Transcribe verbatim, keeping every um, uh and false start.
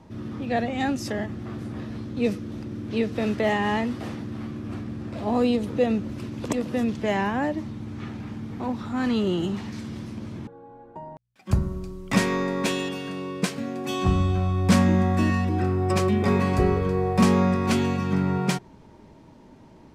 You gotta answer. You've you've been bad. Oh, you've been you've been bad? Oh, honey.